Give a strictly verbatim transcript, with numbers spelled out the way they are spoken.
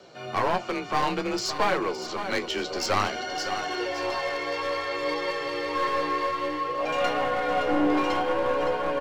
are often found in the spirals of nature's design.